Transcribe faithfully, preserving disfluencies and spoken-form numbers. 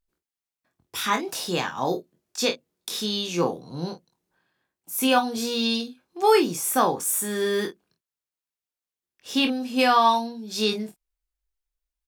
板條接其容，將伊為所思，馨香人